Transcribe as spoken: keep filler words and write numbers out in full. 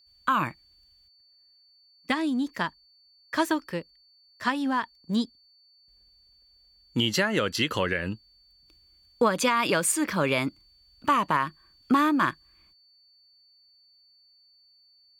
二、だいに課家族会話に。你家有几口人？我家有四口人，爸爸、妈妈。